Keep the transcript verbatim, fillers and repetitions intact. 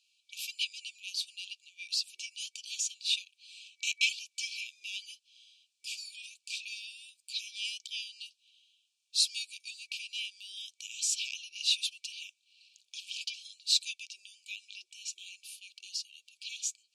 Du fornemmer nemlig også, hun er lidt nervøs, fordi noget af det, der er sådan sjovt, er alle de her mange køle, kløde, karrieredrivende, smukke unge kvinder, jeg møder, der er særligt issues med det her. I virkeligheden skubber de nogle gange lidt deres egen frygt også over på kæresten.